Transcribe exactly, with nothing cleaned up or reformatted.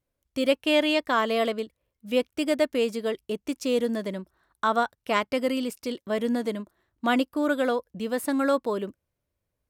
തിരക്കേറിയ കാലയളവിൽ വ്യക്തിഗത പേജുകൾ എത്തിച്ചേരുന്നതിനും അവ കാറ്റഗറി ലിസ്റ്റിൽ വരുന്നതിനും മണിക്കൂറുകളോ ദിവസങ്ങളോ പോലും